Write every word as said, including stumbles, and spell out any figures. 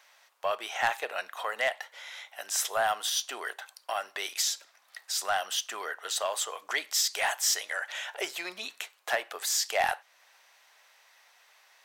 Bobby Hackett on cornet, and Slam Stewart on bass. Slam Stewart was also a great scat singer, a unique type of scat